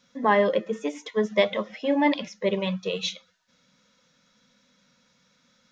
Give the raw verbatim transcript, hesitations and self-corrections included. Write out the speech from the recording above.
bioethicist was that of human experimentation.